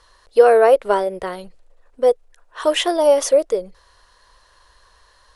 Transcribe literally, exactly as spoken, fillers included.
You are right, Valentine. But how shall I ascertain?